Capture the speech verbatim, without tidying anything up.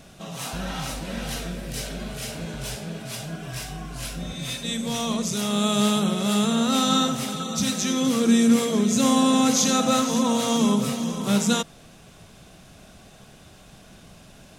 بازم چجوری روزا شبمو از